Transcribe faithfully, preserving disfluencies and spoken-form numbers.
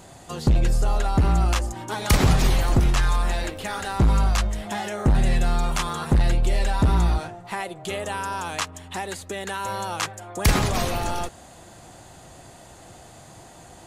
Oh, she gets so lost. I got money on me now, had to count up, had to run it up, huh? Had to get out, had to get out, had to spin out when I roll up.